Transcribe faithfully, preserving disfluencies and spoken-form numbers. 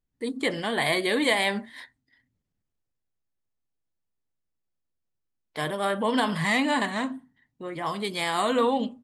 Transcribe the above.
Tiến trình nó lẹ dữ vậy em. Trời đất ơi, bốn năm tháng á hả? Rồi dọn về nhà ở luôn.